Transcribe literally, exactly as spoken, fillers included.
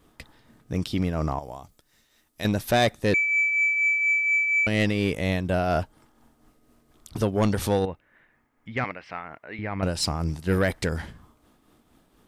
than Kimi no Na wa. And the fact that Annie and uh, the wonderful Yamada-san, Yamada-san, the director,